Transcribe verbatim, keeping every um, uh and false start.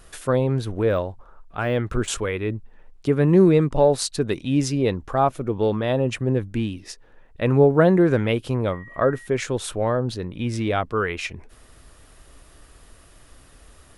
frames will, I am persuaded, give a new impulse to the easy and profitable management of bees, and will render the making of artificial swarms an easy operation.